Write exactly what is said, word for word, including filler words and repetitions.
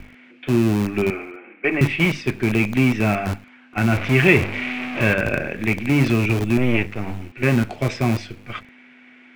tout le bénéfice que l'Église a, en a tiré. Euh, L'Église aujourd'hui est en pleine croissance partout.